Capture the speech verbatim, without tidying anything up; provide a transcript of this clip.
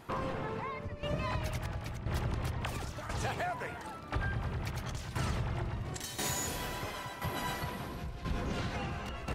That's a heavy!